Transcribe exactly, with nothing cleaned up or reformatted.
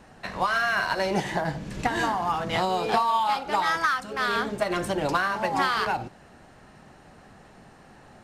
ว่าอะไรนะการหล่อเนี่ยก็น่ารักนะภูมิใจนำเสนอมากเป็นชุดที่แบบ